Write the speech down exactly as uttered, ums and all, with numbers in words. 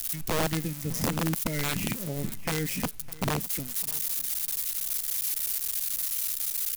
recorded in the civil parish of Church Boston.